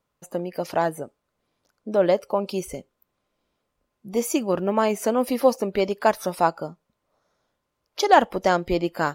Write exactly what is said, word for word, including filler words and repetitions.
această mică frază. Dolet conchise. Desigur, numai să nu fi fost împiedicat să o facă. Ce l-ar putea împiedica?